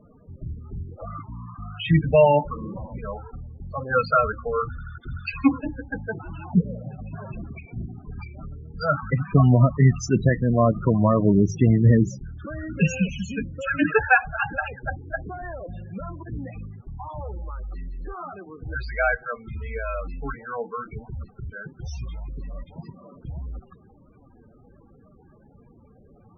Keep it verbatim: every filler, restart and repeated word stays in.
shoot the ball from, you know, on the other side of the court. It's, a, it's the technological marvel this game is. There's a guy from the forty-year-old uh, version there.